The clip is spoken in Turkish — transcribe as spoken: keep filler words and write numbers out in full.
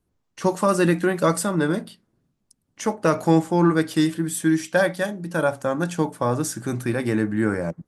Çok fazla elektronik aksam demek çok daha konforlu ve keyifli bir sürüş derken bir taraftan da çok fazla sıkıntıyla gelebiliyor yani.